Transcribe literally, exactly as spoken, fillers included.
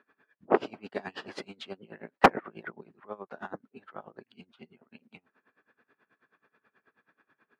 He began his engineering career with road and hydraulic engineering in